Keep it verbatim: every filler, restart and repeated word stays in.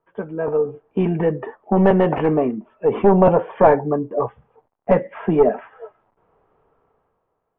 levels yielded Hominid Remains, a humorous fragment of H C F.